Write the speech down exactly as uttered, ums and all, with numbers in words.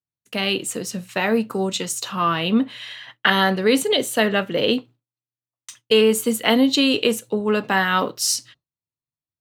Gate, so it's a very gorgeous time. And the reason it's so lovely is this energy is all about